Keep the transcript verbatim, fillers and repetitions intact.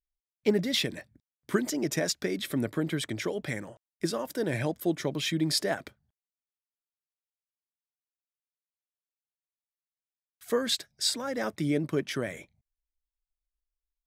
In addition, printing a test page from the printer's control panel is often a helpful troubleshooting step. First, slide out the input tray.